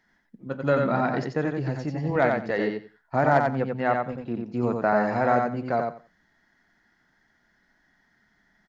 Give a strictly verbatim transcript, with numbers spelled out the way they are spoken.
मतलब आ, इस तरह की हंसी नहीं उड़ानी चाहिए। हर आदमी अपने आप में कीमती होता है, हर आदमी का।